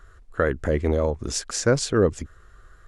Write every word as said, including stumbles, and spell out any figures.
cried Paganel, the successor of the